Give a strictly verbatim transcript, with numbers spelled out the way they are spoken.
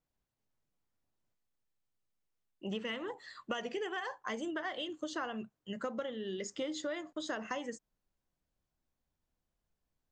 دي فاهمه. وبعد كده بقى عايزين بقى ايه، نخش على، نكبر السكيل شويه، نخش على حيز.